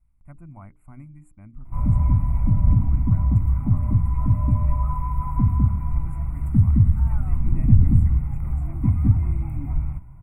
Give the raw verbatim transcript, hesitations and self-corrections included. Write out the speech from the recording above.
Captain White, finding these men proposed to make a quick route to